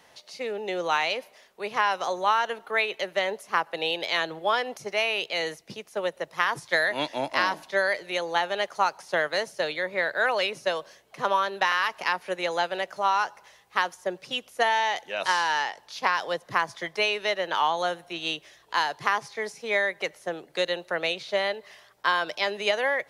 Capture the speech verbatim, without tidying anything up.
to New Life. We have a lot of great events happening, and one today is Pizza with the Pastor Mm-mm-mm. after the eleven o'clock service. So you're here early, so come on back after the eleven o'clock, have some pizza, yes. uh, chat with Pastor David and all of the uh, pastors here, get some good information. Um, and the other